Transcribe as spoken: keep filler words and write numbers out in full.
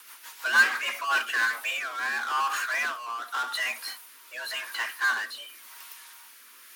Black people can be aware of real-world objects using technology.